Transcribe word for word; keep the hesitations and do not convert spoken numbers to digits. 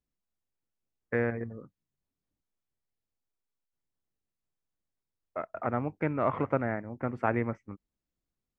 آه، انا ممكن اخلط انا، يعني ممكن ادوس عليه مثلا.